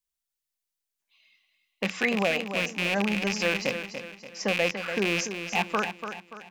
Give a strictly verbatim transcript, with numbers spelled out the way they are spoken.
The freeway was nearly deserted, so they cruised effort